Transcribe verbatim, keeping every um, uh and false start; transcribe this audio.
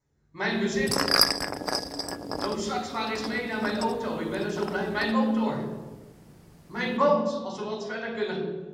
Mijn bezit. Oh, straks maar eens mee naar mijn auto. Ik ben er zo blij. Mijn motor. Mijn boot, als we wat verder kunnen.